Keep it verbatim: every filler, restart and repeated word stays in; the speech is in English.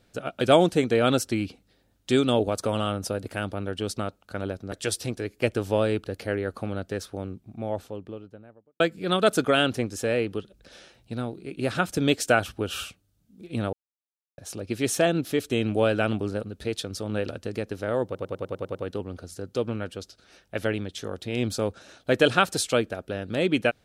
I don't think they honestly do know what's going on inside the camp, and they're just not kind of letting that. Just think they get the vibe that Kerry are coming at this one more full-blooded than ever. But, like, you know, that's a grand thing to say, but, you know, you have to mix that with, you know, it's like if you send fifteen wild animals out on the pitch on Sunday, like, they'll get devoured by, by, by, by, by, by Dublin, because the Dublin are just a very mature team. So, like, they'll have to strike that blend. Maybe that